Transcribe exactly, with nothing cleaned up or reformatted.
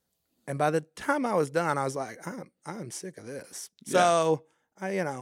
And by the time I was done, I was like, I'm I'm sick of this. Yeah. So I, you know,